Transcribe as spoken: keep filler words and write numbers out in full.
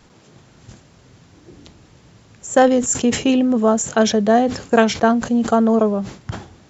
советский фильм вас ожидает гражданка никанорова